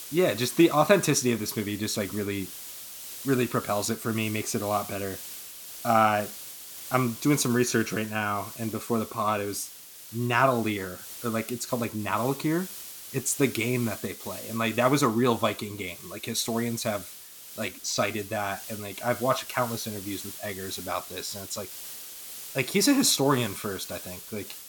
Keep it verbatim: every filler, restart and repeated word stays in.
yeah, just the authenticity of this movie just like really, really propels it for me, makes it a lot better. Uh, I'm doing some research right now, and before the pod, it was Natalir, or like it's called like Natalkir. It's the game that they play, and like that was a real Viking game. Like historians have like cited that, and like I've watched countless interviews with Eggers about this, and it's like, like he's a historian first, I think. Like